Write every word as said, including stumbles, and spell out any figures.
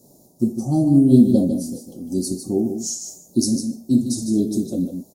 The primary benefit of this approach is an integrated and